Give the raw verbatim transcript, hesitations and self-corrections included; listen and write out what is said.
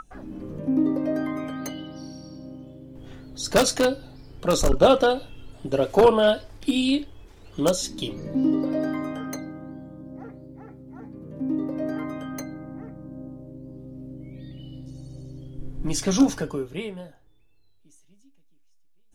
Сказка про солдата, дракона и носки. Не скажу, в какое время.